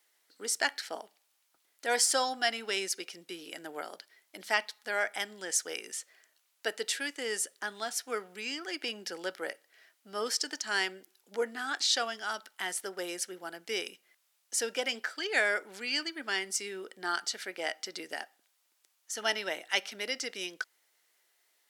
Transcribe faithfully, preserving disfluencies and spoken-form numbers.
respectful. There are so many ways we can be in the world. In fact, there are endless ways. But the truth is, unless we're really being deliberate, most of the time, we're not showing up as the ways we want to be. So getting clear really reminds you not to forget to do that. So anyway, I committed to being clear.